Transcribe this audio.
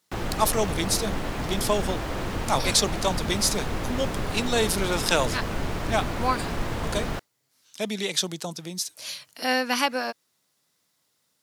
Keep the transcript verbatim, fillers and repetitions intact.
Afgelopen winsten. Windvogel. Nou, exorbitante winsten. Kom op, inleveren dat geld. Ja, ja. Morgen. Oké. Okay. Hebben jullie exorbitante winsten? Uh, we hebben...